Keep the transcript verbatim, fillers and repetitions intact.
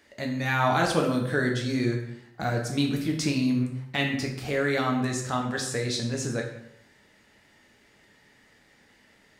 And now I just want to encourage you uh, to meet with your team and to carry on this conversation. This is a